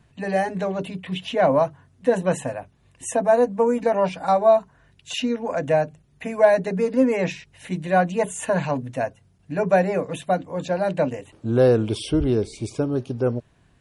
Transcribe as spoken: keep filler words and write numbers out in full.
لەلایەن دەوڵەتی تورکیاوە دەست بەسەرە سەبارەت بەوەی لە ڕۆژئاوا چی ڕوو ئەدات پێی وایە دەبێت لەوێش فیدرالیەت سەر هەڵبدات لەو بارەیە عوسمان ئۆجالا دەڵێت لە سووریا سیستەمێکی دەمو